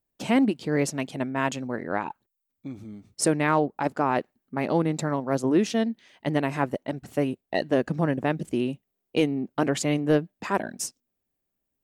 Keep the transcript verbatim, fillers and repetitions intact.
can be curious and I can imagine where you're at. Mm-hmm. So now I've got my own internal resolution, and then I have the empathy, the component of empathy in understanding the patterns.